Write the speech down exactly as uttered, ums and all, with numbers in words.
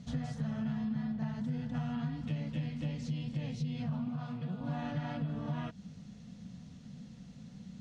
是色蓝蓝大紫堂，天天天喜天喜，红红噜啊啦噜啊。